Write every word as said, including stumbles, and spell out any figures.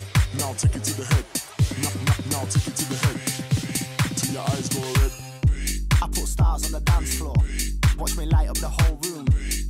Now take it to the head. Now, now take it to the head. Till your eyes go red. I put stars on the dance floor. Watch me light up the whole room.